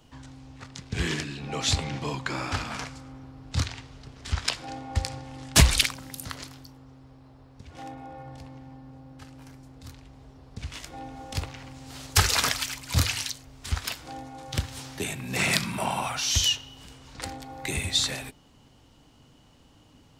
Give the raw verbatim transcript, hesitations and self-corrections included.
Él nos invoca. Tenemos que ser